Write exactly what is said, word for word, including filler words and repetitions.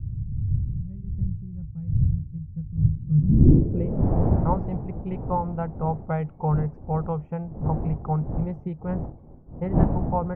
Here you can see the five second picture close display. Now simply click on the top right corner export option. Now click on image sequence. Here is the two format